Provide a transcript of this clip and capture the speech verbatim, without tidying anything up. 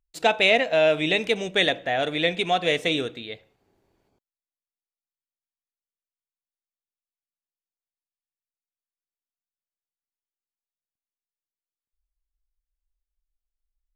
उसका पैर विलन के मुंह पे लगता है और विलन की मौत वैसे ही होती है।